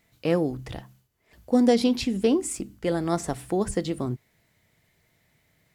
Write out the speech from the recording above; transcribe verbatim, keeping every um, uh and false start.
é outra. Quando a gente vence pela nossa força de vontade,